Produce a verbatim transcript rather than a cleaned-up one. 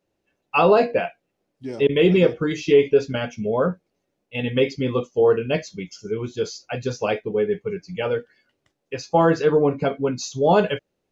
I like that. Yeah, it made me appreciate this match more, and it makes me look forward to next week's because it was just I just like the way they put it together. As far as everyone come, when Swann